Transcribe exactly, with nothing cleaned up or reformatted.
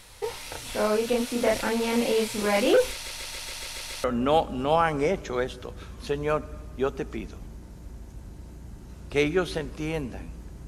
So you can see that onion is ready. No, no han hecho esto. Señor, yo te pido que ellos entiendan